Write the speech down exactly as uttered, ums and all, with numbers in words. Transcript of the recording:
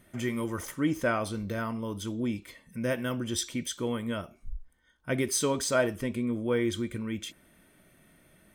averaging over three thousand downloads a week, and that number just keeps going up. I get so excited thinking of ways we can reach